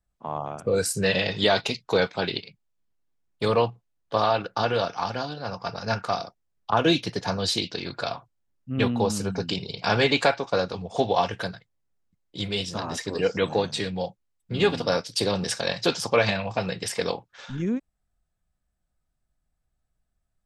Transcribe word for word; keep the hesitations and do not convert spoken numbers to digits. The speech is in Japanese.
はそうですね。いや、結構やっぱり、ヨーロッパあるあるある、あるあるなのかな。なんか、歩いてて楽しいというか、い。う旅行するとん。きに、アメリカとかだともうほぼ歩かないイメージなんああ、ですけど、そうで旅旅行すね。中も。ニューヨークとかうん。だと違うんですかね。ちょっとそこら辺わかんないんですけど。ニュー